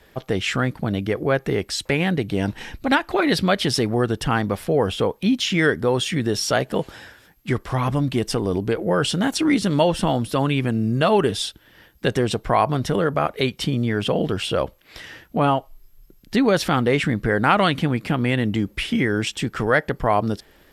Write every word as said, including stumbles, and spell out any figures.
They shrink when they get wet. They expand again, but not quite as much as they were the time before. So each year it goes through this cycle, your problem gets a little bit worse. And that's the reason most homes don't even notice that there's a problem until they're about eighteen years old or so. Well, Due West Foundation Repair, not only can we come in and do piers to correct a problem that's